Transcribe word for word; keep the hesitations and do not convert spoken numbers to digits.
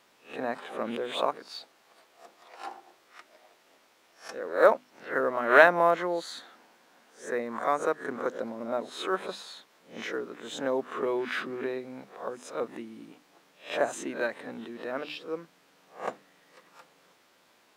connect from their sockets. There we go. Here are my RAM modules. Same concept, can put them on a metal surface. Ensure that there's no protruding parts of the chassis that can do damage to them.